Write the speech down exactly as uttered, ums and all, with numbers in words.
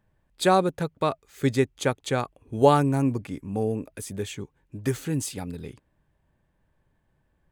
ꯆꯥꯕ ꯊꯛꯄ ꯐꯤꯖꯦꯠ ꯆꯥꯛꯆꯥ ꯋꯥ ꯉꯥꯡꯕꯒꯤ ꯃꯑꯣꯡ ꯑꯁꯤꯗꯁꯨ ꯗꯤꯐꯔꯦꯟꯁ ꯌꯥꯝꯅ ꯂꯩ꯫